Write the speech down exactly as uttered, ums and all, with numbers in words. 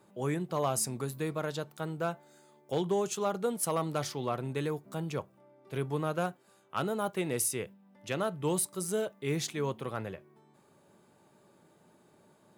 Oyun талаасын көздөй бара жатканда колдоочулардын саламдашууларын деле уккан жок. Трибунада анын ата-энеси жана дос кызы Эшли отурган эле.